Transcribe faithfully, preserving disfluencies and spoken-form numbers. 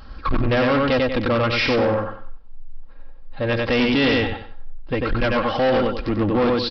could never get the gun ashore, and if they did, they could never haul it through the woods.